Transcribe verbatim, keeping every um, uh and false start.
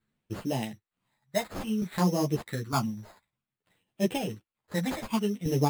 this layer. Let's see how well this code runs. Okay, so this is heading in the right